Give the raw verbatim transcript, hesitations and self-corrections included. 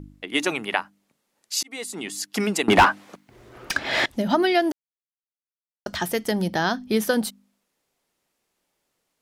예정입니다. 씨비에스 뉴스 김민재입니다. 네, 화물연대 닷새째입니다. 일선 주...